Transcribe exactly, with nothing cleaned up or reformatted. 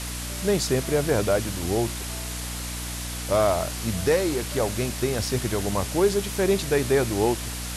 nem sempre é a verdade do outro. A ideia que alguém tem acerca de alguma coisa é diferente da ideia do outro.